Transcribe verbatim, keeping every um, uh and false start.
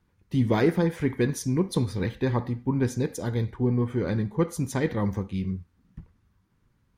Die Wi-Fi-Frequenzen-Nutzungsrechte hat die Bundesnetzagentur nur für einen kurzen Zeitraum vergeben.